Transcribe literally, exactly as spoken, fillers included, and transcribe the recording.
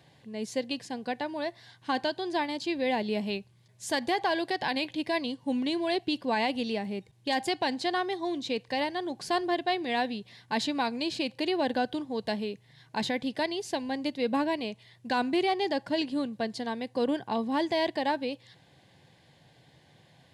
नैसर्गिक संकटामुळे हातातून जाण्याची वेळ आली आहे। सध्या तालुक्यात अनेक ठिकाणी हुमणीमुळे पीक वाया गेली आहेत। याचे पंचनामे होऊन शेतकऱ्यांना नुकसान भरपाई मिळावी अशी मागणी शेतकरी वर्गातून होत आहे। अशा ठिकाणी संबंधित विभागाने गांभीर्याने दखल घेऊन पंचनामे करून अहवाल तयार करावे